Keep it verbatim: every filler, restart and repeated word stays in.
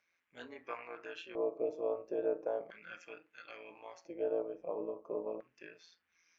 Many Bangladeshi workers volunteer their time and effort at our mosque together with our local volunteers.